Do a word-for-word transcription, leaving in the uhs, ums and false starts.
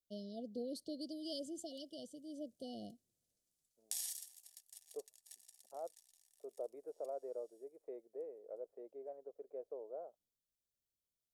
यार दोस्त होगी तो मुझे ऐसी सलाह कैसे दे सकता है? तो हाँ तो तभी तो सलाह दे रहा हूँ तुझे कि फेंक दे, अगर फेंकेगा नहीं तो फिर कैसे होगा?